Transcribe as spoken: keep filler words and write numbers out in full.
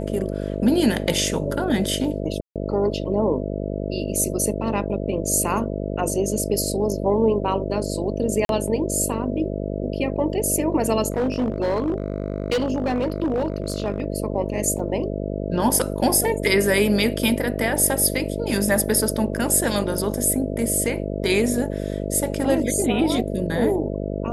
aquilo. Menina, é chocante. É chocante, não. E, e se você parar para pensar, às vezes as pessoas vão no embalo das outras e elas nem sabem o que aconteceu, mas elas estão julgando pelo julgamento do outro. Você já viu que isso acontece também? Nossa, com certeza. Aí meio que entra até essas fake news, né? As pessoas estão cancelando as outras sem ter certeza se aquilo é verídico, né?